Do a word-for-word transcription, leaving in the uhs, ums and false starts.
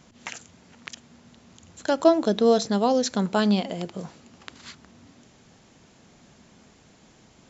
в каком году основалась компания apple